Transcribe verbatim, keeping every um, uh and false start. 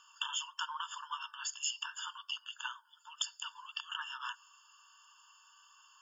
resulten una forma de plasticitat fenotípica, un concepte evolutiu rellevant.